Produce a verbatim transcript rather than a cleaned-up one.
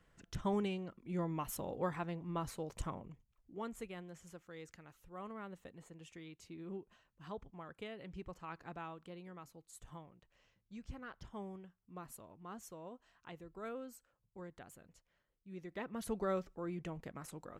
toning your muscle or having muscle tone. Once again, this is a phrase kind of thrown around the fitness industry to help market, and people talk about getting your muscles toned. You cannot tone muscle. Muscle either grows or it doesn't. You either get muscle growth or you don't get muscle growth.